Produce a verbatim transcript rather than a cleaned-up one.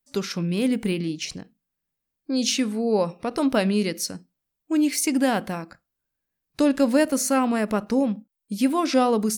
то шумели прилично. Ничего, потом помирятся. У них всегда так. Только в это самое потом его жалобы